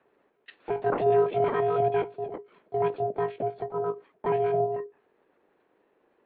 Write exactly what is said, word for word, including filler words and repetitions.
Cette opinion généralement négative, imagine Daphne cependant par une amie.